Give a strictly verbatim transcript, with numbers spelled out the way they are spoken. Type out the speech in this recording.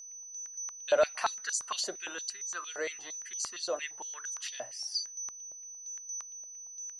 There are countless possibilities of arranging pieces on a board of chess.